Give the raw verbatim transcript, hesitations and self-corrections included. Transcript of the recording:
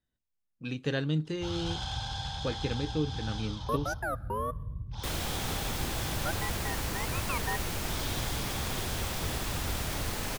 literalmente cualquier método de entrenamiento.